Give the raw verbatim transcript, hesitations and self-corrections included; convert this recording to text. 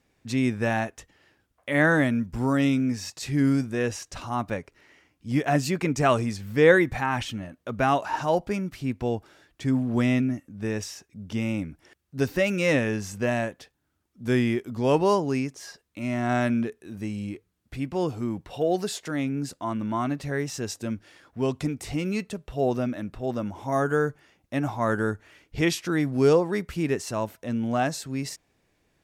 that Aaron brings to this topic. You, as you can tell, he's very passionate about helping people to win this game. The thing is that the global elites and the people who pull the strings on the monetary system will continue to pull them and pull them harder and harder. History will repeat itself unless we